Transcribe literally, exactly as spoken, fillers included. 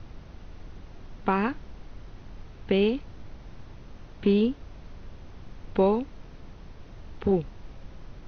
pa, pe, pi, po, pu.